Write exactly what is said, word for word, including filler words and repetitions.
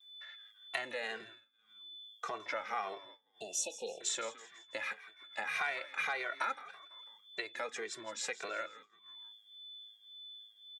and then contra how secular. So the uh, high, higher up, the culture is more secular.